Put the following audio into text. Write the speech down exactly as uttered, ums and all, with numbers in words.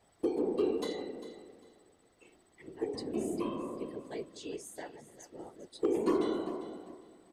And back to a C. You can play G seven as well, which is